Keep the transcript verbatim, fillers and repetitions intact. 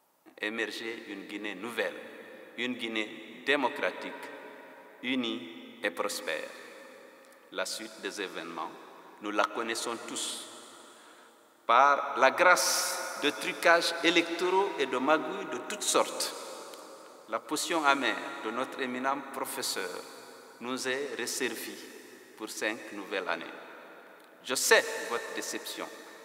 émerger une Guinée nouvelle, une Guinée démocratique, unie et prospère. La suite des événements, nous la connaissons tous. Par la grâce de trucages électoraux et de magouilles de toutes sortes, la potion amère de notre éminent professeur nous est resservie pour cinq nouvelles années. Je sais votre déception